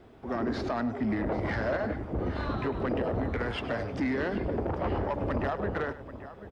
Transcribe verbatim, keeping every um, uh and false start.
अफगानिस्तान की लेडी है जो पंजाबी ड्रेस पहनती है और पंजाबी ड्रेस